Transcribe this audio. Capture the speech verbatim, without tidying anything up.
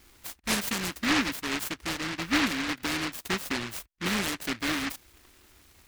and simultaneously supporting the healing of damaged tissues. No extra blunt.